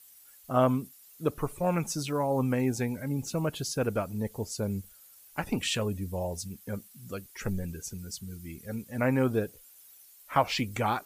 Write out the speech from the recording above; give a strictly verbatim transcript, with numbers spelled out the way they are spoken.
Um, the performances are all amazing. I mean, so much is said about Nicholson. I think Shelley Duvall's uh, like tremendous in this movie, and and I know that how she got